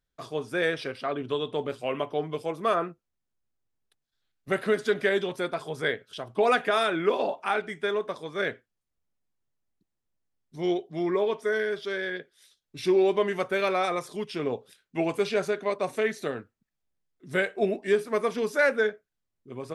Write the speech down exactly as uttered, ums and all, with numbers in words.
החוזה שאפשר לבדוד אותו בכל מקום ובכל זמן, וקריסטיאן קייג' רוצה את החוזה. עכשיו כל הקהל, לא, אל תיתן לו את החוזה. והוא, והוא לא רוצה ש... שהוא עוד פעם יוותר על, על הזכות שלו, והוא רוצה שיעשה כבר את הפייסטרן, ויש מצב שהוא עושה את זה, ובסוף